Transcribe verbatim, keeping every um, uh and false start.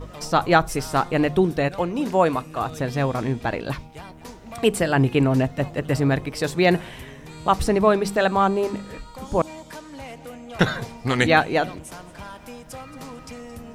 jatsissa ja ne tunteet on niin voimakkaat sen seuran ympärillä. Itsellänikin on, että, että, että esimerkiksi jos vien lapseni voimistelemaan, niin... no niin. Ja, ja